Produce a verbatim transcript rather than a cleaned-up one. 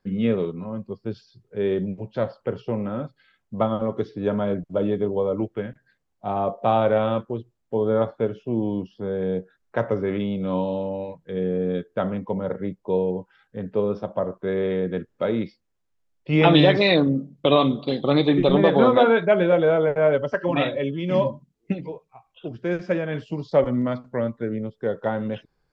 viñedos, ¿no? Entonces, eh, muchas personas van a lo que se llama el Valle de Guadalupe uh, para pues, poder hacer sus eh, catas de vino, eh, también comer rico en toda esa parte del país. Tienes... Ah, mira que, perdón, que, perdón que te interrumpa. No, dale, dale, dale, dale, dale. Pasa que bueno, el vino, ustedes allá en el sur saben más probablemente de vinos que acá en México.